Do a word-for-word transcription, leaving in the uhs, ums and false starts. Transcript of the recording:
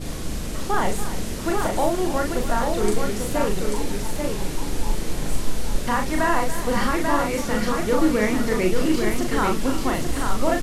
Plus, quit to only work with factories that you're safe. Pack your bags with high-quality essentials you'll be wearing for vacations to come with Quince.